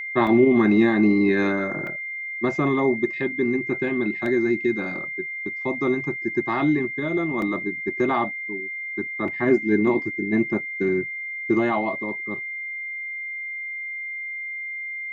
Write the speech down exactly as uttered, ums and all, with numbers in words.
عموما يعني آه، مثلا لو بتحب ان انت تعمل حاجة زي كده بت- بتفضل انت تت- تتعلم فعلا ولا بت- بتلعب وبتنحاز لنقطة ان انت ت- تضيع وقت اكتر؟